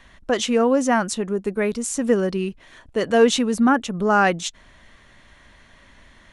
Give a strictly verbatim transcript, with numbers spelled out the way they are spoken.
but she always answered with the greatest civility that though she was much obliged,